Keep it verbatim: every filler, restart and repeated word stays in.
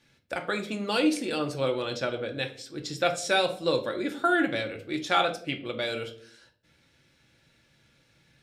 That brings me nicely on to what I want to chat about next, which is that self-love, right? We've heard about it. We've chatted to people about it.